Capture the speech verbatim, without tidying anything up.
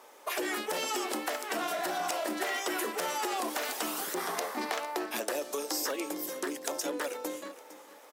هلا بالصيف والكم سمر